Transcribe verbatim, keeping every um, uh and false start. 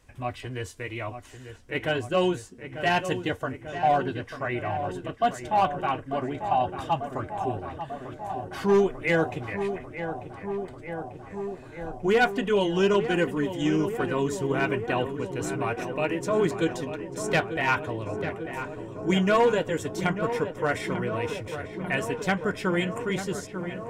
much in this video because those that's a different part of the trade-offs. But let's talk about what we call comfort cooling, true air conditioning. We have to do a little bit of review for those who haven't dealt with this much, but it's always good to step back a little bit. We know that there's a temperature-pressure relationship. As the temperature increases,